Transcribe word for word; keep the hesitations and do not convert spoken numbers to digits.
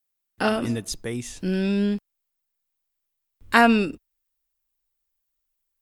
uh, in that space? Mm, um,